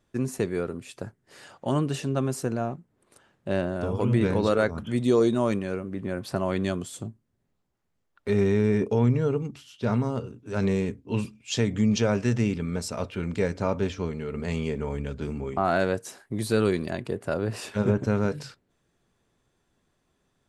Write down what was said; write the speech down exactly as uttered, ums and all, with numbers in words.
seviyorum işte. Onun dışında mesela e, Doğru, hobi olarak benziyorlar. video oyunu oynuyorum. Bilmiyorum, sen oynuyor musun? Ee, oynuyorum ama yani uz- şey güncelde değilim. Mesela atıyorum G T A beş oynuyorum, en yeni oynadığım oyun. Aa, evet. Güzel oyun ya G T A beş. Evet, evet.